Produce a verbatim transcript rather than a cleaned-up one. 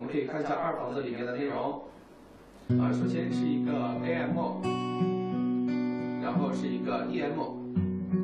我们可以看一下二房子里面的内容。啊，首先是一个 A M， 然后是一个 E M。